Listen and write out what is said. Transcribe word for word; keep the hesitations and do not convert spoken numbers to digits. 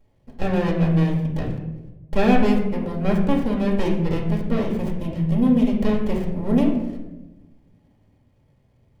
a la de la universidad. Cada vez vemos más personas de diferentes países en Latinoamérica que se unen